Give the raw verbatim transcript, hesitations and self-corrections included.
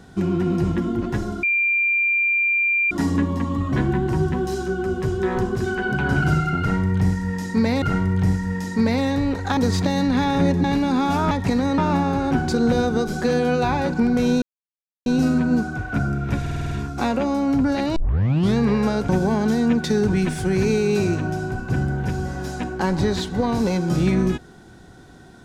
Man, man, understand how it and how I can not to love a girl like me. I don't blame him for wanting to be free. I just wanted you